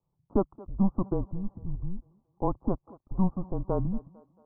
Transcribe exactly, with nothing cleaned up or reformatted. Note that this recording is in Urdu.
چک دو سو پینتیس ای ڈی اور چک دو سو سینتالیس